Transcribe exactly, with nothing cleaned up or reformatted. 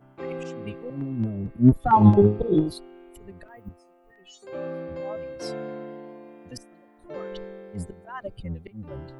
depiction the unknown, infallible rules for the guidance of British civil bodies. This little court is the Vatican of England.